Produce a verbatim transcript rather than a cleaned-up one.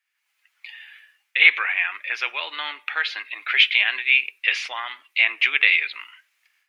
Abraham is a well-known person in Christianity, Islam, and Judaism.